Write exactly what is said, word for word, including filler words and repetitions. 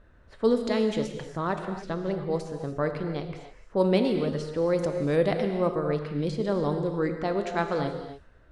It's full of dangers aside from stumbling horses and broken necks, for many were the stories of murder and robbery committed along the route they were travelling.